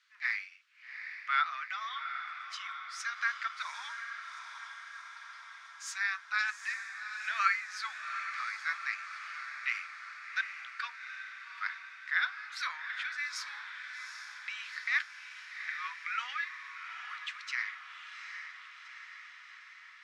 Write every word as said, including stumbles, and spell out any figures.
ngày và ở đó chịu Satan cám dỗ. Satan ấy, lợi dụng thời gian này để tấn công và cám dỗ Chúa Giêsu đi khác đường lối của Chúa Cha.